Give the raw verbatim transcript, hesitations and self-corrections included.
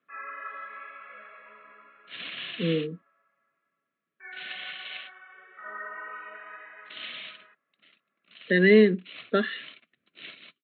إمم. تمام، صح.